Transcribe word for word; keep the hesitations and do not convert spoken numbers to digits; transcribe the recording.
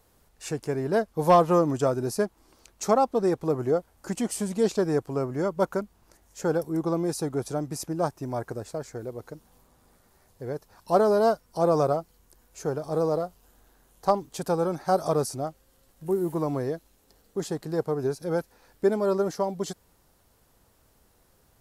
şekeriyle varroa mücadelesi. Çorapla da yapılabiliyor. Küçük süzgeçle de yapılabiliyor. Bakın şöyle uygulamayı size götüren bismillah diyeyim arkadaşlar. Şöyle bakın. Evet. Aralara aralara şöyle aralara tam çıtaların her arasına bu uygulamayı bu şekilde yapabiliriz. Evet. Benim aralarım şu an bu çıt